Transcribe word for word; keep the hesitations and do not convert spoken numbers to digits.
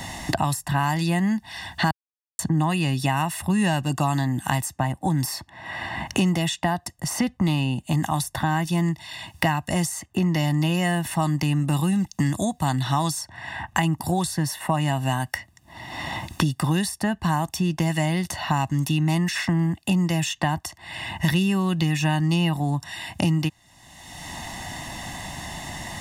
Australien hat das neue Jahr früher begonnen als bei uns. In der Stadt Sydney in Australien gab es in der Nähe von dem berühmten Opernhaus ein großes Feuerwerk. Die größte Party der Welt haben die Menschen in der Stadt Rio de Janeiro in den